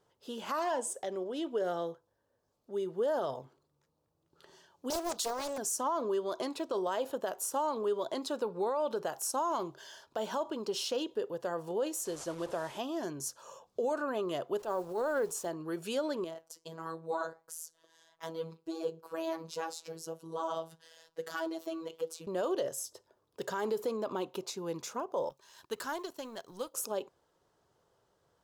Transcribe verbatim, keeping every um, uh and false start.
He has, and we will, we will. We will join the song. We will enter the life of that song. We will enter the world of that song by helping to shape it with our voices and with our hands, ordering it with our words and revealing it in our works and in big, grand gestures of love, the kind of thing that gets you noticed, the kind of thing that might get you in trouble, the kind of thing that looks like